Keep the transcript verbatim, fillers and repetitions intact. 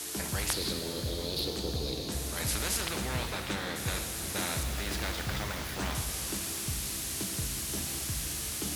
and racism. Right? So this is the world that they're that, that these guys are coming from.